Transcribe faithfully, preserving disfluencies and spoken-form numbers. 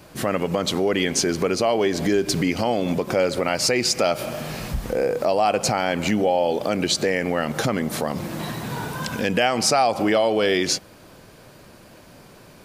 in front of a bunch of audiences, but it's always good to be home because when I say stuff, uh, a lot of times you all understand where I'm coming from. And down south, we always